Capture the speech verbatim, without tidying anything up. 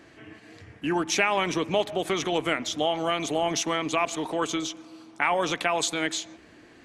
You were challenged with multiple physical events, long runs, long swims, obstacle courses, hours of calisthenics.